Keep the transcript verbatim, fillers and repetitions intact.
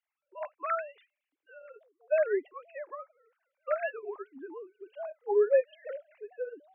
Well, my uh, very quick camera. I had to order new ones, which I ordered extra because